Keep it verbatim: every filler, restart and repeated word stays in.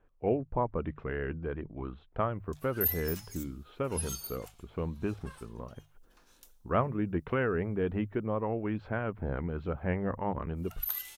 Old Papa declared that it was time for Featherhead to settle himself to some business in life, roundly declaring that he could not always have him as a hanger-on in the